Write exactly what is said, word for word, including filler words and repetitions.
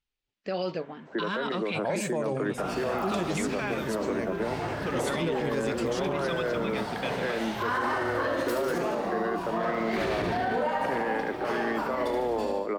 The older one. Ah, okay. Sin autorización. So you have sort of very easy to show someone someone gets the better. Está limitado la